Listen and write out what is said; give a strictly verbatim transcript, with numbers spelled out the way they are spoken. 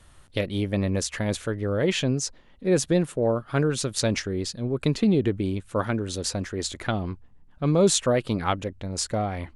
Yet even in its transfigurations, it has been for hundreds of centuries and will continue to be for hundreds of centuries to come, a most striking object in the sky.